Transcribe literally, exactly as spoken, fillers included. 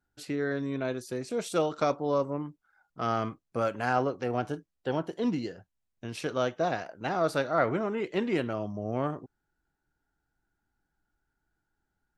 here in the United States. There's still a couple of them, um, but now look, they went to they went to India and shit like that. Now it's like, all right, we don't need India no more.